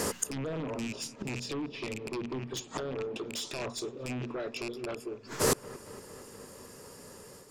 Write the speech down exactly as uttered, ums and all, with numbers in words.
From then on, the teaching will be postponed and start at undergraduate level.